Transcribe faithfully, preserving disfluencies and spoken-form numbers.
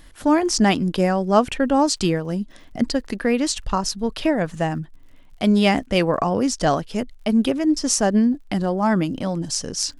Florence Nightingale loved her dolls dearly and took the greatest possible care of them, and yet they were always delicate and given to sudden and alarming illnesses.